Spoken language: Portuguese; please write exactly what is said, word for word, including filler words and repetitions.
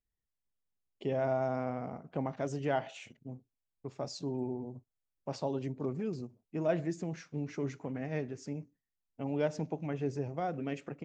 que é, a, que é uma casa de arte, né? Eu faço, faço aula de improviso, e lá às vezes tem uns, uns shows de comédia, assim. É um lugar assim, um pouco mais reservado, mas para quem